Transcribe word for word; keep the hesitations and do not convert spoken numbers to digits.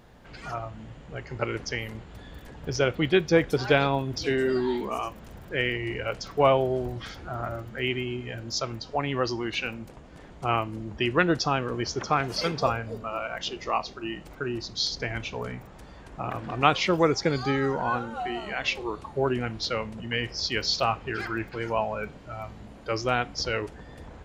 um, like competitive team, is that if we did take this down to um, a, a twelve eighty and seven twenty resolution, um, the render time, or at least the time to sim time, uh, actually drops pretty pretty substantially. Um, I'm not sure what it's going to do on the actual recording, so you may see us stop here briefly while it um, does that. So